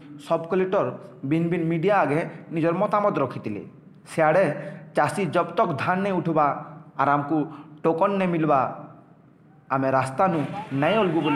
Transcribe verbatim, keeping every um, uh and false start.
सब कलेक्टर बिन बिन मीडिया आगे निजर मतामत रखी सियाड़े चाषी जब तक धान नहीं उठवा आर आमको टोकन नहीं मिलवा आमे रास्ता नु नहीं अलगु।